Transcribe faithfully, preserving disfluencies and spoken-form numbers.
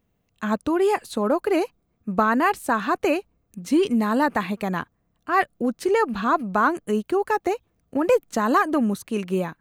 ᱟᱛᱳ ᱨᱮᱭᱟᱜ ᱥᱚᱲᱚᱠ ᱨᱮ ᱵᱟᱱᱟᱨ ᱥᱟᱦᱟᱛᱮ ᱡᱷᱤᱡ ᱱᱟᱞᱟ ᱛᱟᱦᱮᱸ ᱠᱟᱱᱟ, ᱟᱨ ᱩᱪᱷᱞᱟᱹ ᱵᱷᱟᱵ ᱵᱟᱝ ᱟᱹᱭᱠᱟᱹᱣ ᱠᱟᱛᱮ ᱚᱸᱰᱮ ᱪᱟᱞᱟᱜ ᱫᱚ ᱢᱩᱥᱠᱤᱞ ᱜᱮᱭᱟ ᱾